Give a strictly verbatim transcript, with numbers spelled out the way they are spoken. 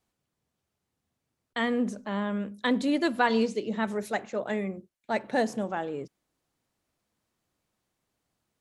And um, and do the values that you have reflect your own, like, personal values?